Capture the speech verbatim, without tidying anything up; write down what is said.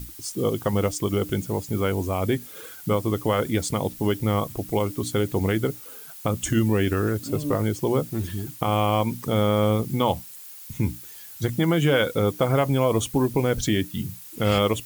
kamera sleduje prince vlastně za jeho zády. Byla to taková jasná odpověď na popularitu série Tomb Raider. A Tomb Raider, jak se správně slovuje. Mm-hmm. A uh, no, hm. řekněme, že uh, ta hra měla rozporuplné přijetí. Uh, roz,